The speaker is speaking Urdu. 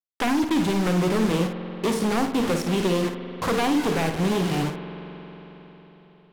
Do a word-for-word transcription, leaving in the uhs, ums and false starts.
کل کے جن مندروں میں اس نو کی تصویریں کھدائی کے بعد نہیں ہیں